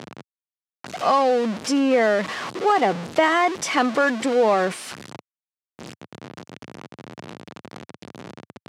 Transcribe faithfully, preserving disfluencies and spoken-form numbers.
Oh dear, what a bad-tempered dwarf.